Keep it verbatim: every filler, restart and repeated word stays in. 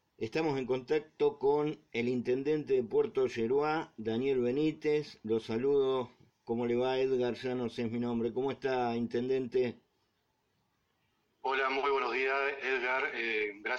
Estamos en contacto con el intendente de Puerto Yeruá, Daniel Benítez. Los saludo. ¿Cómo le va? Edgar Llanos es mi nombre. ¿Cómo está, intendente? Hola, muy buenos días, Edgar. Eh, gracias.